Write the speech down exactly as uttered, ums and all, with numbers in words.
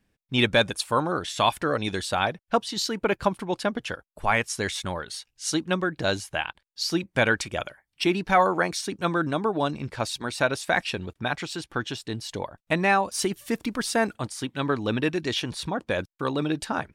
Need a bed that's firmer or softer on either side? Helps you sleep at a comfortable temperature. Quiets their snores. Sleep Number does that. Sleep better together. J D Power ranks Sleep Number number one in customer satisfaction with mattresses purchased in-store. And now, save fifty percent on Sleep Number limited edition smart beds for a limited time.